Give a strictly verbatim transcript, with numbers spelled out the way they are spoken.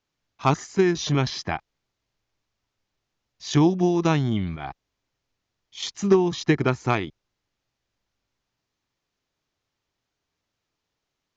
発生しました。消防団員は出動してください。